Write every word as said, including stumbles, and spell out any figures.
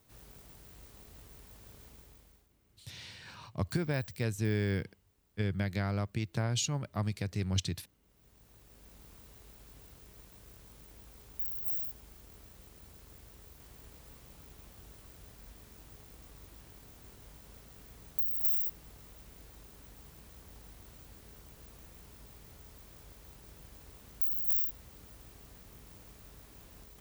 A következő megállapításom, amiket én most itt